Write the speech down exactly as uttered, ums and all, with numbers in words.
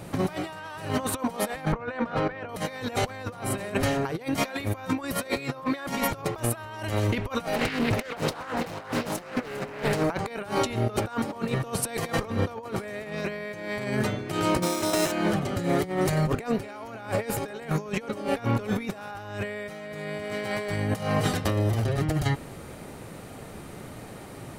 No somos de problemas, pero ¿qué le puedo hacer? Allá en Califas muy seguido me han visto pasar y por la línea a qué ranchito tan bonito sé que pronto volveré. Porque aunque ahora esté lejos yo nunca te olvidaré.